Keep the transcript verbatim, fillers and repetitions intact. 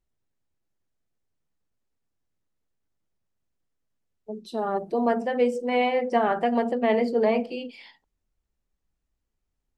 अच्छा, तो मतलब इसमें जहां तक मतलब मैंने सुना है कि